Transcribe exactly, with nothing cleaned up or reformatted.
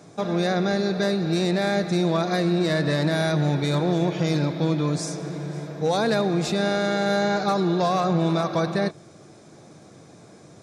مريم البينات وأيدناه بروح القدس ولو شاء الله ما اقتتلوا